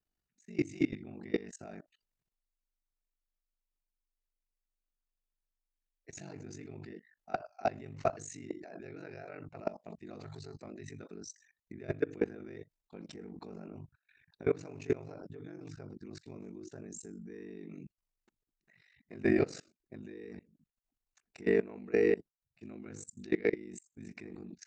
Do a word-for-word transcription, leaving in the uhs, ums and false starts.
Sí, sí, como que, exacto, exacto, sí, como que a- alguien, fa- sí, de algo se agarran para partir a otras cosas totalmente distintas, pero es, idealmente puede ser de cualquier cosa, ¿no? A mí me gusta mucho, digamos, a- yo creo que los capítulos que más me gustan es el de, el de Dios, el de que un hombre, que un hombre llega y dice que, encon-